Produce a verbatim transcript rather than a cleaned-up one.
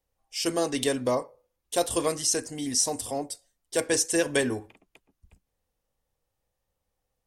Chemin des Galbas, quatre-vingt-dix-sept mille cent trente Capesterre-Belle-Eau